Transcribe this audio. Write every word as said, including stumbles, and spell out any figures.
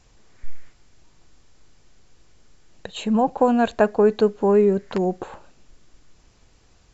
почему коннор такой тупой ютуб